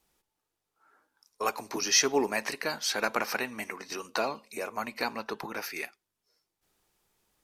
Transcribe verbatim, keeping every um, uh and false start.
La composició volumètrica serà preferentment horitzontal i harmònica amb la topografia.